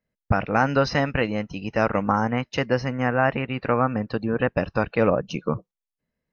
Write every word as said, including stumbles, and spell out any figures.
Parlando sempre di antichità romane, c'è da segnalare il ritrovamento di un reperto archeologico.